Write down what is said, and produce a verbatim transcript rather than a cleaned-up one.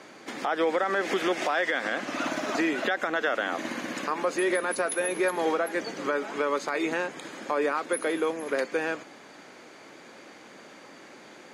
आज ओबरा में कुछ लोग पाए गए हैं जी, क्या कहना चाह रहे हैं आप? हम बस ये कहना चाहते हैं कि हम ओबरा के व्यवसायी हैं और यहाँ पे कई लोग रहते हैं।